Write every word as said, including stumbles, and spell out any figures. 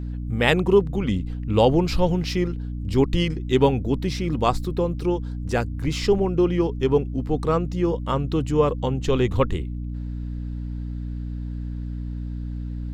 ম্যানগ্রোভগুলি লবণ সহনশীল, জটিল এবং গতিশীল বাস্তুতন্ত্র যা গ্রীষ্মমণ্ডলীয় এবং উপক্রান্তীয় আন্তঃজোয়ার অঞ্চলে ঘটে।